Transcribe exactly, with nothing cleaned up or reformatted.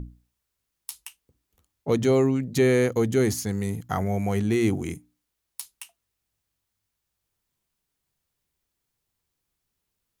Ọjọ́rú jẹ́ ọjọ́ ìsinmi àwọn ọmọ ilé-ìwé.